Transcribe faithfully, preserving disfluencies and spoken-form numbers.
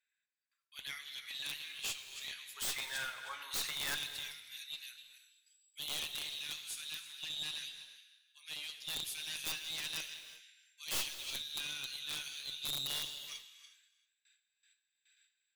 ونعوذ بالله من شرور أنفسنا ومن سيئات أعمالنا من يهده الله فلا مضل له ومن يضلل فلا هادي له وأشهد أن لا إله إلا الله